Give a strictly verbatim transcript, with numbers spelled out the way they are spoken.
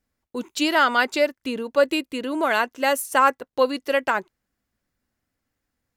उच्चीरामाचेर तिरुपती तिरुमळांतल्या सात पवित्र टांक्यांपैकी एक आसा.